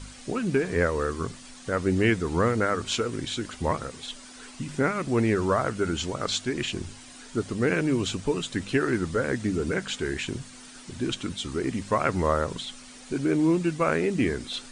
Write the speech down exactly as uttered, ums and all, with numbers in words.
One day, however, having made the run out of seventy-six miles, he found when he arrived at his last station that the man who was supposed to carry the bag to the next station, a distance of eighty-five miles, had been wounded by Indians